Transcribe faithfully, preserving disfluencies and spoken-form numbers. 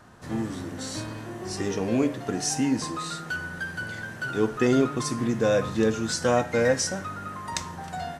usos sejam muito precisos, eu tenho possibilidade de ajustar a peça